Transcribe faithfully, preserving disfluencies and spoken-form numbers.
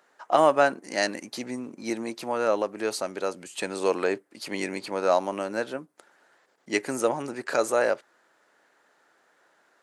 Ama ben yani iki bin yirmi iki model alabiliyorsan biraz bütçeni zorlayıp iki bin yirmi iki model almanı öneririm. Yakın zamanda bir kaza yaptım.